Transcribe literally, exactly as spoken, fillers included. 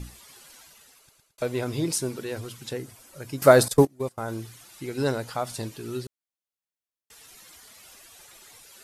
Og vi ham hele tiden på det her hospital. Og der gik faktisk to uger fra han fik at vide, at han havde kræft, til han døde.